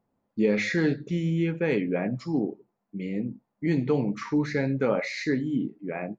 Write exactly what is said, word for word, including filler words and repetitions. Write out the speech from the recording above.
也是第一位原住民运动出身的市议员。